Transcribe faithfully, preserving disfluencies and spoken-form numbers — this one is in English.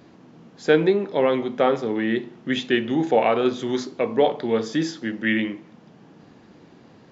sending orangutans away, which they do for other zoos abroad to assist with breeding.